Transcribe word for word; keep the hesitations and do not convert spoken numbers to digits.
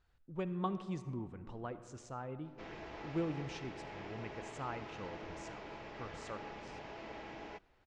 When monkeys move in polite society, William Shakespeare will make a sideshow of himself for a circus.